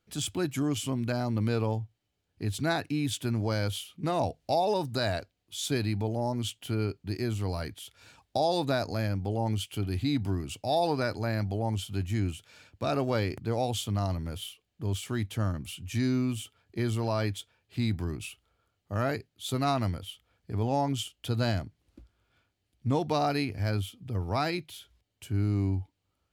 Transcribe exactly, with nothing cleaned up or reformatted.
to split Jerusalem down the middle. It's not east and west. No, all of that city belongs to the Israelites. All of that land belongs to the Hebrews. All of that land belongs to the Jews. By the way, they're all synonymous, those three terms, Jews, Israelites, Hebrews. All right? Synonymous. It belongs to them. Nobody has the right to